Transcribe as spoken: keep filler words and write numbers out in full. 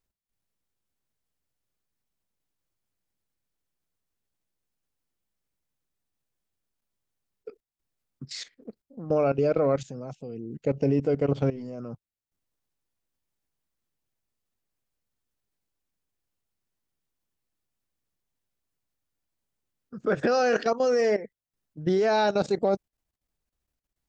Molaría robarse mazo el cartelito de Carlos Arguiñano. Pero el jamón de día no sé cuánto.